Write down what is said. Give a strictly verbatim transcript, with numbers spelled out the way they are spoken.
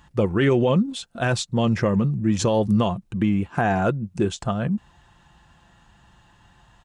"The real ones?" asked Moncharmin, resolved not to be had this time.